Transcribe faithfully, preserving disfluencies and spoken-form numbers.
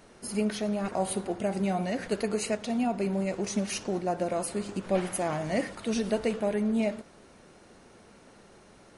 Zwiększenia osób uprawnionych do tego świadczenia obejmuje uczniów szkół dla dorosłych i policealnych, którzy do tej pory nie